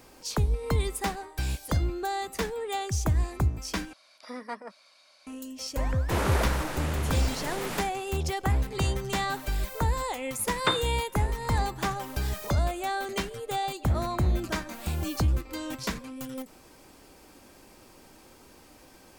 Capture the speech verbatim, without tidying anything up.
吃草，怎么突然想起微笑？天上飞着百灵鸟，马儿撒野地跑，我要你的拥抱，你知不知？